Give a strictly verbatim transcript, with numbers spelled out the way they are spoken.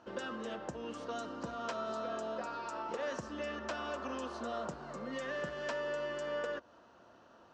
Да мне пустота, если так грустно мне.